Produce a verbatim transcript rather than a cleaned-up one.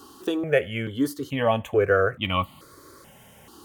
thing that you used to hear on Twitter, you know,